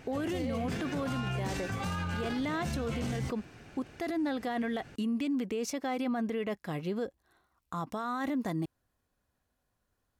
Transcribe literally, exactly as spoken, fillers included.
ഒരു നോട്ട് പോലും ഇല്ലാതെ എല്ലാ ചോദ്യങ്ങൾക്കും ഉത്തരം നൽകാനുള്ള ഇന്ത്യൻ വിദേശകാര്യമന്ത്രിയുടെ കഴിവ് അപാരം തന്നെ.